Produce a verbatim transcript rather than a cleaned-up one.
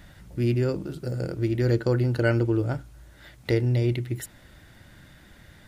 video video recording කරන්න පුළුවන් ten eighty pixel